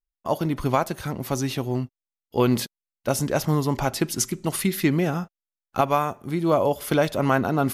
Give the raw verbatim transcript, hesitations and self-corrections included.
auch in die private Krankenversicherung. Und das sind erstmal nur so ein paar Tipps. Es gibt noch viel, viel mehr. Aber wie du ja auch vielleicht an meinen anderen